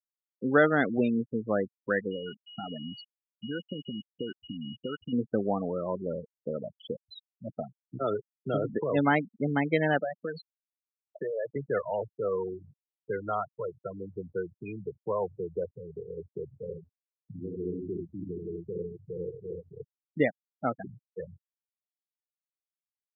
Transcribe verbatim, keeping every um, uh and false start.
Reverent Wings is like regular cabins. You're thinking thirteen. Thirteen is the one where all the set up ships. That's fine. No, no. Am I am I getting that backwards? I think they're also they're not quite summons in thirteen, but twelve they're definitely the airship. Yeah. Okay. Yeah.